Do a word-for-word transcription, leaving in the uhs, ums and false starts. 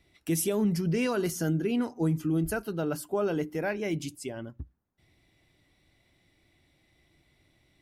che sia un giudeo alessandrino o influenzato dalla scuola letteraria egiziana.